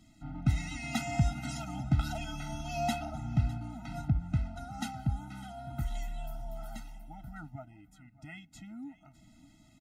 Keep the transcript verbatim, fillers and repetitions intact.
Welcome everybody to day two of